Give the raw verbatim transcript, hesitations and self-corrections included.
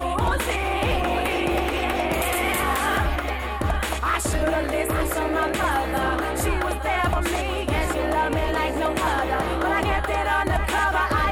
I should've listened to my mother. She was there for me, and she loved me like no other. But I kept it undercover. I